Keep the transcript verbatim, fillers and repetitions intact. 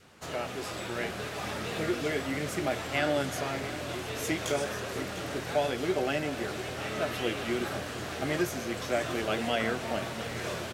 Scott, this is great. Look at, look at, you can see my panel inside, seat belts, the quality. Look at the landing gear. It's absolutely beautiful. I mean, this is exactly like my airplane.